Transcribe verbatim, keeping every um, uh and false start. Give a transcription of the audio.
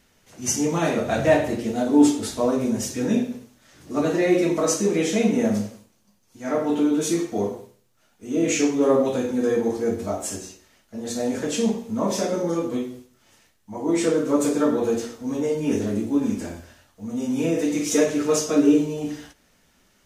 И снимаю опять-таки нагрузку с половины спины. Благодаря этим простым решениям я работаю до сих пор. И я еще буду работать, не дай бог, лет двадцать. Конечно, я не хочу, но всякое может быть. Могу еще лет двадцать работать. У меня нет радикулита. У меня нет этих всяких воспалений.